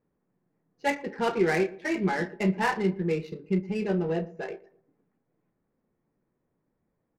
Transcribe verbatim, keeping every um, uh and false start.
Check the copyright, trademark, and patent information contained on the website.